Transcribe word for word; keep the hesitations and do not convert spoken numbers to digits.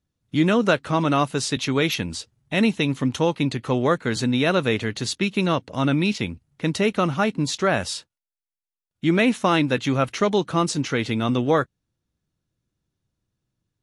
You know that common office situations, anything from talking to co-workers in the elevator to speaking up on a meeting, can take on heightened stress. You may find that you have trouble concentrating on the work.